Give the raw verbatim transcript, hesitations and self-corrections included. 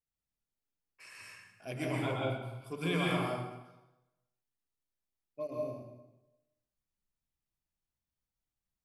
اجيب ايوه معاك. عارف. خدوني خدوني معاك. معاك. اه اه.